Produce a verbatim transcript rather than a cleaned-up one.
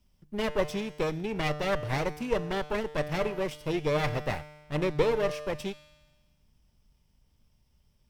ને પછી તેમની માતા ભારતી અમ્મા પણ પથારીવશ થઈ ગયા હતા અને બે વર્ષ પછી